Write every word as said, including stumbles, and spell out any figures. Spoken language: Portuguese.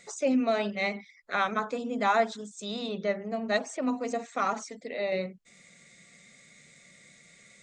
ser mãe, né? A maternidade em si deve, não deve ser uma coisa fácil, é,